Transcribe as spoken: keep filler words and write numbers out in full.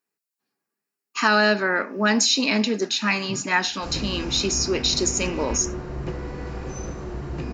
However, once she entered the Chinese national team, she switched to singles.